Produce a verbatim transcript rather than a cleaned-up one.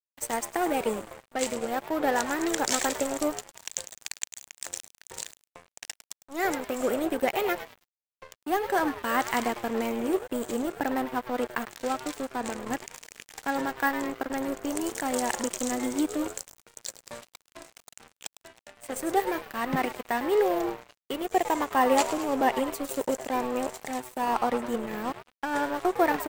Strawberry. By the way, aku udah lama nih gak makan tinggu. Nyam, tinggu ini juga enak. Yang keempat ada permen Yupi. Ini permen favorit aku, aku suka banget. Kalau makan permen Yupi ini kayak bikin lagi gitu. Sesudah makan, mari kita minum. Ini pertama kali aku nyobain susu Ultramilk rasa original. Um, aku kurang